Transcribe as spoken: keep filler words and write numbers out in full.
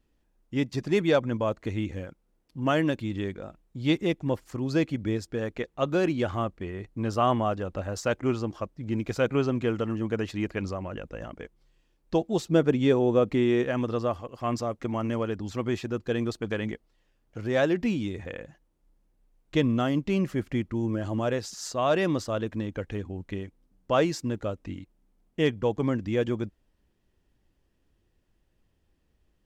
یہ جتنی بھی آپ نے بات کہی ہے مائنڈ نہ کیجیے گا، یہ ایک مفروضے کی بیس پہ ہے کہ اگر یہاں پہ نظام آ جاتا ہے سیکولرزم خط یعنی کہ سیکولرزم کے الٹرنیٹیو کہتے ہیں شریعت کا نظام آ جاتا ہے یہاں پہ، تو اس میں پھر یہ ہوگا کہ احمد رضا خان صاحب کے ماننے والے دوسروں پہ شدت کریں گے، اس پہ کریں گے۔ ریالٹی یہ ہے کہ نائنٹین ففٹی ٹو میں ہمارے سارے مسالک نے اکٹھے ہو کے بائیس نکاتی ایک ڈاکومنٹ دیا جو کہ